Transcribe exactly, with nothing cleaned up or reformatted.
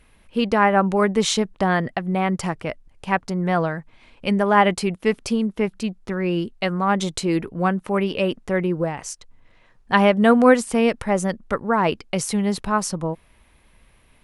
He died on board the ship Dunn of Nantucket, Captain Miller, in the latitude fifteen fifty-three and longitude one forty-eight thirty west. I have no more to say at present, but write as soon as possible.